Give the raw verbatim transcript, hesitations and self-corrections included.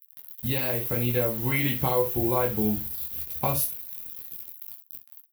Yeah, if I need a really powerful light bulb, I'll